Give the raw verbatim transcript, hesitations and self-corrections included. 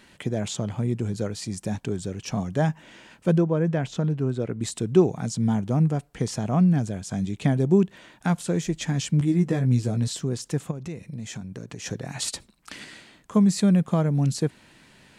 که در سالهای دو هزار و سیزده دو هزار و چهارده و دوباره در سال دو هزار و بیست و دو از مردان و پسران نظرسنجی کرده بود، افزایش چشمگیری در میزان سوء استفاده نشان داده شده است. کمیسیون کار منصف